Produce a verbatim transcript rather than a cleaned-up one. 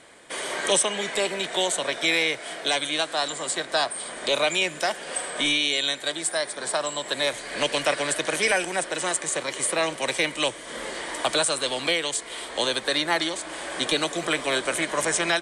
o son muy técnicos o requiere la habilidad para el uso de cierta herramienta, y en la entrevista expresaron no tener, no contar con este perfil. Algunas personas que se registraron, por ejemplo, a plazas de bomberos o de veterinarios y que no cumplen con el perfil profesional,